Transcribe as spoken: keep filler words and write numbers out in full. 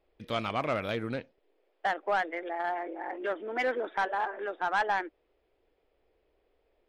toda Navarra, ¿verdad, Irune? Tal cual, la, la, los números los, ala, los avalan.